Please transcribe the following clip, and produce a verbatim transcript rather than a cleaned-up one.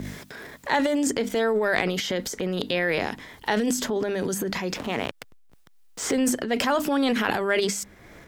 Evans if there were any ships in the area. Evans told him it was the Titanic. Since the Californian had already